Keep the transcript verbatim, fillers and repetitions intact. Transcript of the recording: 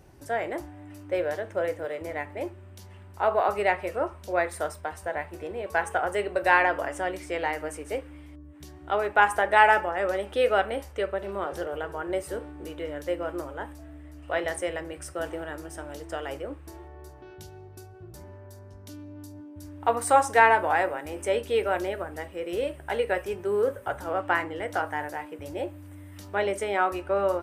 छ हैन, त्यही भएर थोरै थोरै नै राख्ने। अब अघि राखेको व्हाइट सस पास्ता राखिदिने। यो पास्ता अझै गाढा भएछ, अलिक सेल आएपछि चाहिँ। अब यो पास्ता गाढा भयो भने के गर्ने त्यो पनि म हजुरहरूलाई भन्ने छु, भिडियो हेर्दै गर्नु होला। पहिला चाहिँ यसलाई मिक्स गरिदिउँ, राम्रोसँगले चलाइदिउँ। अब सस गाढा भयो भने चाहिँ के गर्ने भन्दाखेरि अलिकति दुध अथवा पानीलाई तताएर राखिदिने। मैले चाहिँ यहाँ अघिको